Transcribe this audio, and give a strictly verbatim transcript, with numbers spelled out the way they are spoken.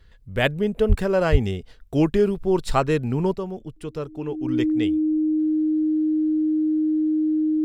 Badminton খেলার আইনে, কোর্টের উপর ছাদের ন্যূনতম উচ্চতার কোনও উল্লেখ নেই।